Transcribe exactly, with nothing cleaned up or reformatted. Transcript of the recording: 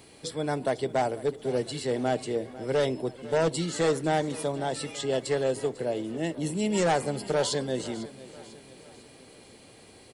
Wyszły nam takie barwy, które dzisiaj macie w ręku, bo dzisiaj z nami są nasi przyjaciele z Ukrainy i z nimi razem straszymy zimę.